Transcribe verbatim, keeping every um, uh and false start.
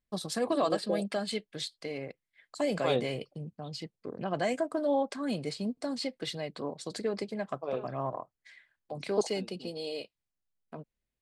そうそう、それこそ私もインターンシップして、海外はい、でインターンシップ、なんか大学の単位でインターンシップしないと卒業できなかっはい。たから、もう強制そうですね。的に、